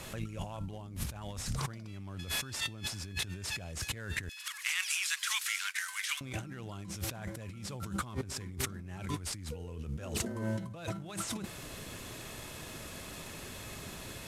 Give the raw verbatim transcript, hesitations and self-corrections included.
The oblong phallus cranium are the first glimpses into this guy's character. And he's a trophy hunter, which only underlines the fact that he's overcompensating for inadequacies below the belt. But what's with...